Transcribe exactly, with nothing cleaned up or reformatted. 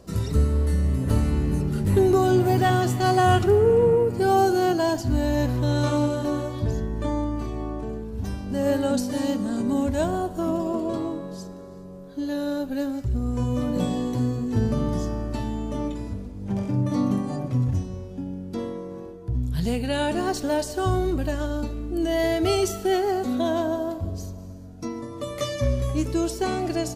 Volverás al arrullo de las rejas de los enamorados labradores. Alegrarás la sombra de mis cejas y tu sangre